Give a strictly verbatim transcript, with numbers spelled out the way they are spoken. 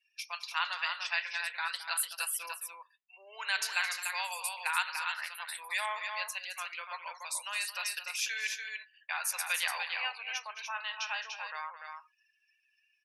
spontanere Entscheidung, also gar nicht, dass ich das so monatelang im Voraus plane, sondern einfach so, ja, jetzt hätte ich mal wieder Bock auf was Neues, das finde ich schön. Ja, ist das bei dir auch eher so eine spontane Entscheidung, oder?